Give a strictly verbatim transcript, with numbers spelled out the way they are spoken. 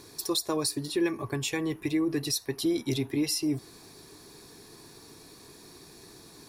Человечество стало свидетелем окончания периода деспотии и репрессий.